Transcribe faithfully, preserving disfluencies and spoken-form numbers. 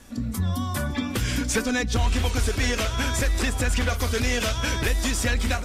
C'est honnête gens qui vont que c'est pire. Cette tristesse qui doit contenir l'aide du ciel qui n'a